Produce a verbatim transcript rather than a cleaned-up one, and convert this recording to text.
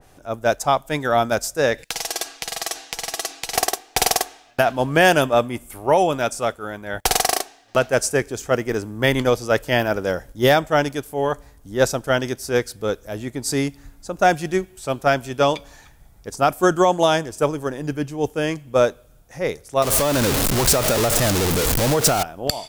of that top finger on that stick, that momentum of me throwing that sucker in there, let that stick just try to get as many notes as I can out of there. Yeah, I'm trying to get four. Yes, I'm trying to get six, but as you can see, sometimes you do, sometimes you don't. It's not for a drum line, it's definitely for an individual thing, but hey, it's a lot of fun and it works out that left hand a little bit. One more time, one.